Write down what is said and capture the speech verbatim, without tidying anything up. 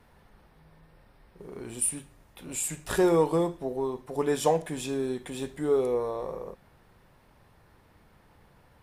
Euh, je suis, je suis très heureux pour, pour les gens que j'ai, que j'ai pu, euh,